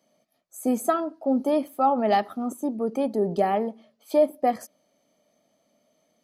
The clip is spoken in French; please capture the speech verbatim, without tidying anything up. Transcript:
Ces cinq comtés forment la principauté de Galles, fief persan.